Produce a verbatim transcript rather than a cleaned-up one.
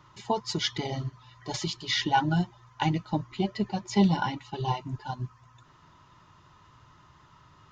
vorzustellen, dass sich die Schlange eine komplette Gazelle einverleiben kann.